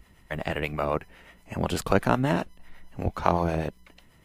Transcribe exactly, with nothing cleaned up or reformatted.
in editing mode. And we'll just click on that, and we'll call it